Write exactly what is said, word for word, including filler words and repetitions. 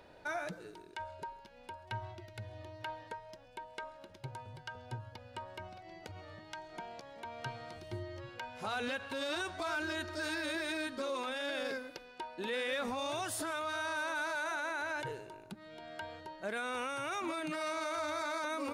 हालत पालत दोए ले हो सवार राम नाम